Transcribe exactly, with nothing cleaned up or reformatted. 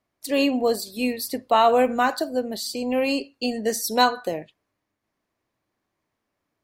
Stream was used to power much of the machinery in the smelter.